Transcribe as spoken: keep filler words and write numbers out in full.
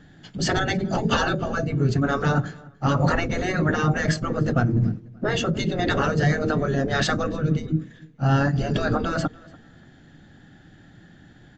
তো সেখানে খুব ভালো পাওয়ার দিক রয়েছে, মানে আমরা ওখানে গেলে ওটা আমরা এক্সপ্লোর করতে পারবো। মানে সত্যি তুমি একটা ভালো জায়গার কথা বললে, আমি আশা করবো যদি যেহেতু এখন তো